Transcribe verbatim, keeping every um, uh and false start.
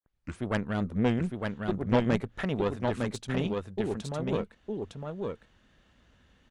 If we went round the moon, if we went round it would not make a pennyworth of difference to me, or to my work, or to my work.